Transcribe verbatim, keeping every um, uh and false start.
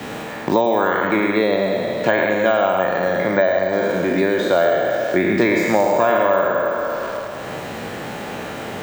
lower and get it in, tighten the nut on it, and then come back and lift and do the other side. Or you can take a small pry bar